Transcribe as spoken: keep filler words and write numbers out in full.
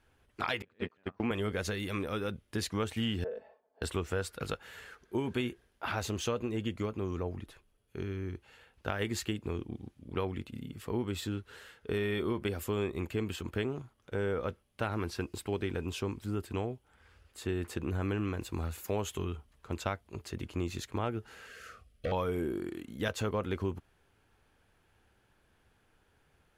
Nej, det, det, det kunne man jo ikke. Altså, jamen, og, og det skal vi også lige have, have slået fast. Altså, O B har som sådan ikke gjort noget ulovligt. Øh, der er ikke sket noget u- ulovligt i, fra O B's side. Øh, O B har fået en kæmpe sum penge, øh, og der har man sendt en stor del af den sum videre til Norge, til, til den her mellemmand, som har forestået kontakten til det kinesiske marked. Og øh, jeg tør godt lægge ud på